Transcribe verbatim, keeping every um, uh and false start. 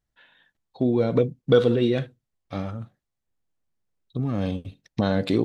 khu uh, Be- Beverly á. Ờ, đúng rồi, mà kiểu